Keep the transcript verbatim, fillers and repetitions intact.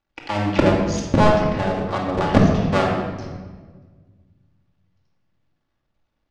Entrance portico on the west front.